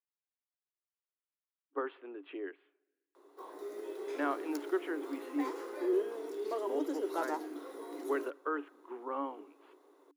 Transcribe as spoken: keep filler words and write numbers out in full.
burst into tears. Now, in the scriptures, we see multiple times where the earth groans